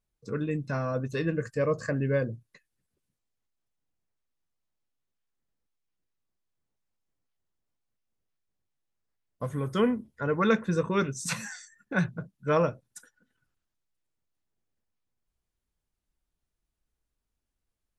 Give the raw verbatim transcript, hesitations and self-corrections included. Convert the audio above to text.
تقول لي انت بتعيد الاختيارات، خلي بالك. افلاطون، انا بقول لك فيثاغورس. غلط.